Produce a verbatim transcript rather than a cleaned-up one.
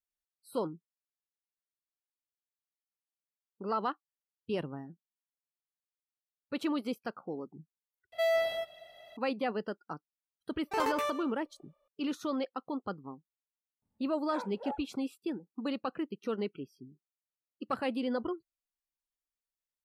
Сон. Глава первая. Почему здесь так холодно? Войдя в этот ад, что представлял собой мрачный и лишенный окон подвал, его влажные кирпичные стены были покрыты черной плесенью и походили на бронзу.